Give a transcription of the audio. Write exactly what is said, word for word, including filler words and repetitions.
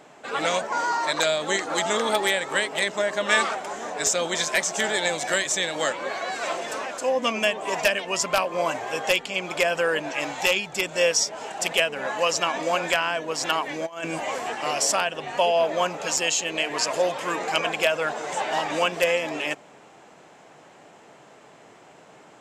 You know, and uh, we, we knew we had a great game plan coming in, and so we just executed, and it was great seeing it work. I told them that, that it was about one, that they came together and, and they did this together. It was not one guy, it was not one uh, side of the ball, one position. It was a whole group coming together on one day, and, and